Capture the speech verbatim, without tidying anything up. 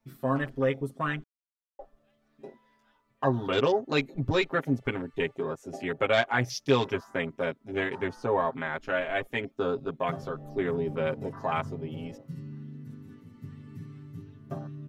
fun if Blake was playing? A little. Like, Blake Griffin's been ridiculous this year, but I, I still just think that they're they're so outmatched. I, I think the, the Bucks are clearly the, the class of the East.